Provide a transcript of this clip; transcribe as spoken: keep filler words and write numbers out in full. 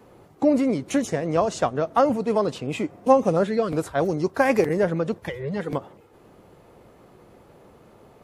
攻击你之前，你要想着安抚对方的情绪，对方可能是要你的财物，你就该给人家什么就给人家什么。